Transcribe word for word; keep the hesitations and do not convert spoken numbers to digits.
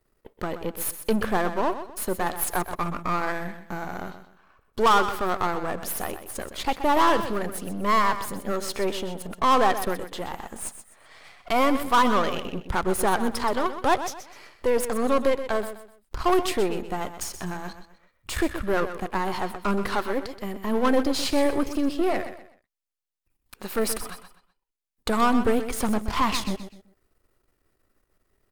but it's incredible. So that's up on our uh, blog for our website. So check that out if you want to see maps and illustrations and all that sort of jazz. And finally, you probably saw it in the title, but there's a little bit of poetry that uh, Trick wrote that I have uncovered, and I wanted to share it with you here. The first one. Dawn breaks on a passionate...